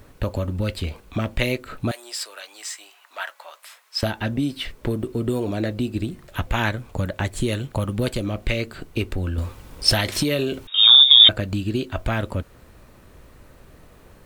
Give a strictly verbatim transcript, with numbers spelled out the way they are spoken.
to kod boche mapek manyiso ranyisi mar koth. Saa abich pod odong' mana digri apar kod achiel kod boche mapek e polo. Saa achiel nyaka digri apar kod